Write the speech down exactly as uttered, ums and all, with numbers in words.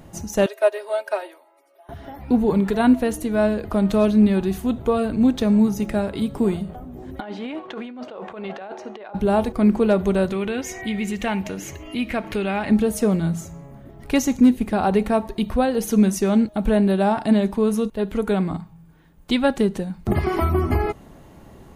cerca de Huancayo. Hubo un gran festival con torneo de fútbol, mucha música y cuy. Allí tuvimos la oportunidad de hablar con colaboradores y visitantes y capturar impresiones. ¿Qué significa A D C A P y cuál es su misión? Aprenderá en el curso del programa. Divertite.